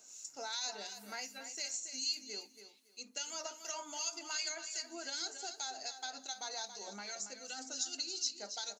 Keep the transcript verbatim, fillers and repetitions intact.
clara, mais acessível. Então, ela promove maior segurança para, para o trabalhador, maior segurança jurídica para